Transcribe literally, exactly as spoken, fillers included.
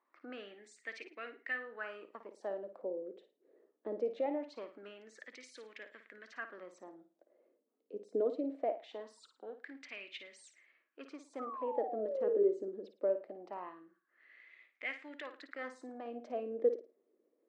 means that it won't go away of its own accord, and degenerative means a disorder of the metabolism. It's not infectious or contagious, it is simply that the metabolism has broken down. Therefore, Doctor Gerson maintained that